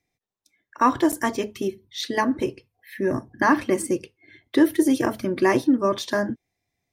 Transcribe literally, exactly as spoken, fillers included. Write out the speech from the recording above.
Auch das Adjektiv "schlampig" für nachlässig dürfte sich auf dem gleichen Wortstamm